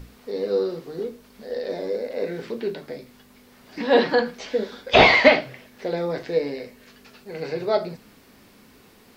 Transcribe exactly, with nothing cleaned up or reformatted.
Et euh, oui, elle est foutue ta paix. Que le voy a hacer reservado.